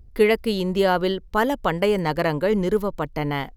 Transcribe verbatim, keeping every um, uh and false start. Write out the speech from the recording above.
கிழக்கு இந்தியாவில் பல பண்டைய நகரங்கள் நிறுவப்பட்டன.